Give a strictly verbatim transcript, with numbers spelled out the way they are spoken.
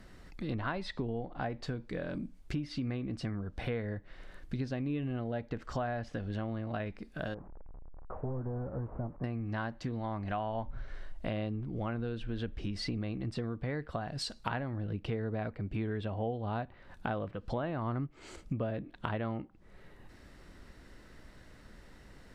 In high school, I took um, P C maintenance and repair because I needed an elective class that was only like a quarter or something, not too long at all, and one of those was a P C maintenance and repair class. I don't really care about computers a whole lot. I love to play on them, but I don't